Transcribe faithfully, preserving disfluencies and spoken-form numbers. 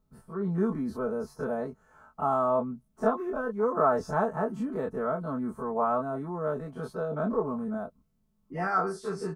three newbies with us today. Um, tell me about your rise. How, how did you get there? I've known you for a while now. You were, I think, just a member when we met. Yeah, I was just a